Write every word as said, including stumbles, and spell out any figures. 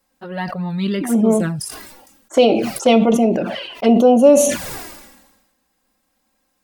Habla como mil excusas. Uh-huh. Sí, cien por ciento. Entonces,